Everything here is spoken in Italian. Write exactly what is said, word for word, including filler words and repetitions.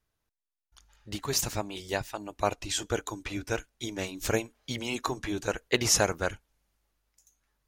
Di questa famiglia fanno parte i supercomputer, i mainframe, i minicomputer ed i server.